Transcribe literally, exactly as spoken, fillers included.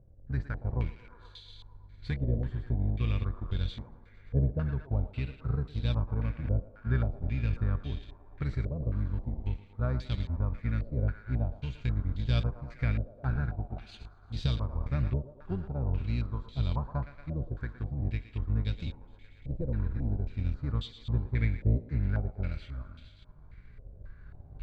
destacadoras. Seguiremos sosteniendo la recuperación, evitando cualquier retirada prematura de las medidas de apoyo, preservando al mismo tiempo la estabilidad financiera y la sostenibilidad fiscal a largo plazo, y salvaguardando contra los riesgos a la baja y los efectos directos negativos, dijeron los líderes financieros del G veinte en la declaración.